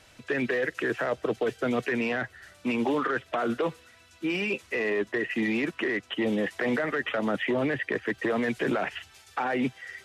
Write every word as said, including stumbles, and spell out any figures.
entender que esa propuesta no tenía ningún respaldo y eh, decidir que quienes tengan reclamaciones, que efectivamente las hay